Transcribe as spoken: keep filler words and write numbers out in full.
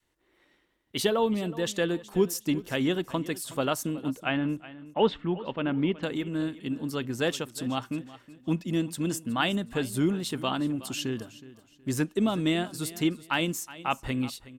Ich erlaube mir an der Stelle kurz den Karrierekontext zu verlassen und einen Ausflug auf einer Metaebene in unserer Gesellschaft zu machen und Ihnen zumindest meine persönliche Wahrnehmung zu schildern. Wir sind immer mehr System eins abhängig